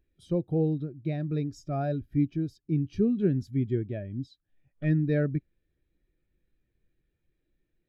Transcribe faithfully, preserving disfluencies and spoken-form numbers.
so-called gambling style features in children's video games, and they're